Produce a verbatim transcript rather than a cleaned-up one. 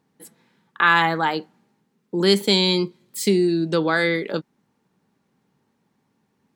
I like listen to the word of